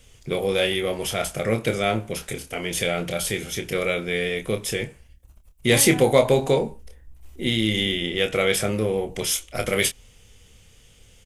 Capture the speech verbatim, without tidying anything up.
Luego de ahí vamos hasta Rotterdam, pues que también serán otras seis o siete horas de coche. Y así Ujú. poco a poco y, y atravesando, pues atravesando